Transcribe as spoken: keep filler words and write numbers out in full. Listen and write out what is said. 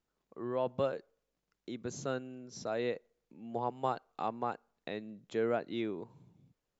Robert Ibbetson Syed Mohamed Ahmed and Gerard Ee